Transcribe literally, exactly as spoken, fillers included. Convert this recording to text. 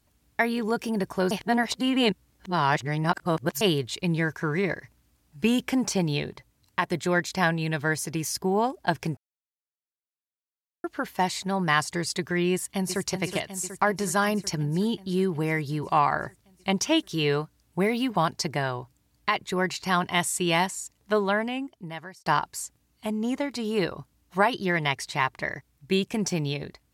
Are you looking to close the stage in your career? Be continued at the Georgetown University School of Continuing. Professional master's degrees and certificates are designed to meet you where you are and take you where you want to go. At Georgetown S C S, the learning never stops, and neither do you. Write your next chapter. Be continued